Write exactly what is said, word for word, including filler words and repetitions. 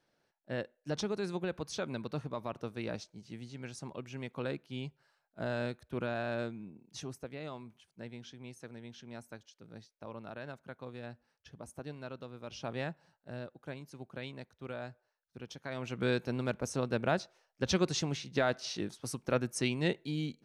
Dlaczego to jest w ogóle potrzebne? Bo to chyba warto wyjaśnić. Widzimy, że są olbrzymie kolejki, które się ustawiają w największych miejscach, w największych miastach, czy to Tauron Arena w Krakowie, czy chyba Stadion Narodowy w Warszawie, Ukraińców, Ukrainek, które, które czekają, żeby ten numer PESEL odebrać. Dlaczego to się musi dziać w sposób tradycyjny i